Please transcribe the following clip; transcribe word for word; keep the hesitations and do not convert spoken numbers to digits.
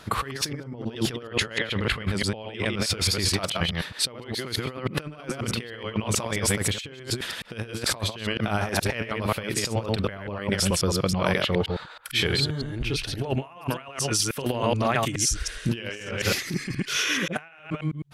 increasing the molecular interaction between his body and the surface he's touching. So it goes further than that material, not something else like the shoes, his costume, uh, his padding on the feet, his little ballerina slippers, but not actual shoes. Mm, interesting. Well, Miles Morales is full on Nikes. Yeah, yeah, yeah. um,